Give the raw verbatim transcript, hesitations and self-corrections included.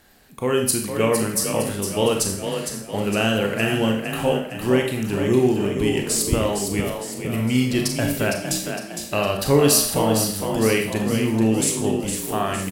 According to the government's official bulletin on the matter, anyone caught breaking the rule will be expelled with an immediate effect. Uh, tourists found to break the new rules will be fined.